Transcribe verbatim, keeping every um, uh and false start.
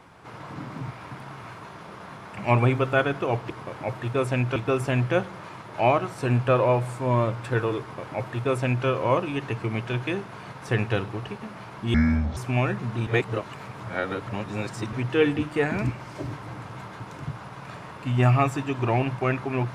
और वही बता रहे थे ऑप्टिक ऑप्टिकल सेंटर सेंटर और सेंटर ऑफ थ्रेडोल ऑप्टिकल सेंटर और ये टेक्योमीटर के सेंटर को, ठीक है। ये स्मॉल डी कैपिटल डी क्या है कि यहाँ से जो ग्राउंड पॉइंट को हम लोग